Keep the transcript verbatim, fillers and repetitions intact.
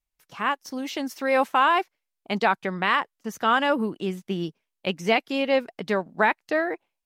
Cat Solutions three oh five, and Doctor Matt Toscano, who is the Executive Director